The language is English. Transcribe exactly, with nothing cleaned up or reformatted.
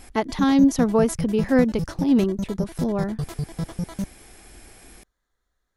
At times, her voice could be heard declaiming through the floor.